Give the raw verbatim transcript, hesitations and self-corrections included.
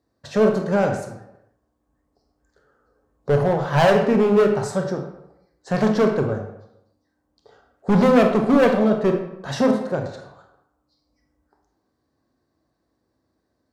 Ачуурддаг гэсэн. Бурхан хайрдаг ингээд дасгалж солиочулдаг байна. Хүлээн авдаг хүн болгоно тэр ташуурддаг гэж байна.